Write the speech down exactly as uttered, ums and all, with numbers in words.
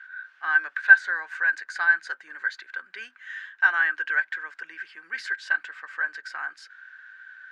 I'm a professor of forensic science at the University of Dundee, and I am the director of the Leverhulme Research Centre for Forensic Science.